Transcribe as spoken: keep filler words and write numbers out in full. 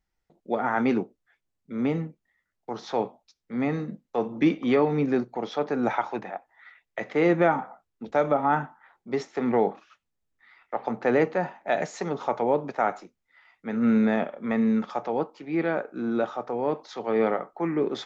وأعمله من كورسات، من تطبيق يومي للكورسات اللي هاخدها، أتابع متابعة باستمرار. رقم ثلاثة، أقسم الخطوات بتاعتي من من خطوات كبيرة لخطوات صغيرة، كل